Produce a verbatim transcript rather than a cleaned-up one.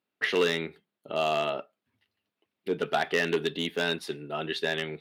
marshaling uh, the back end of the defense and understanding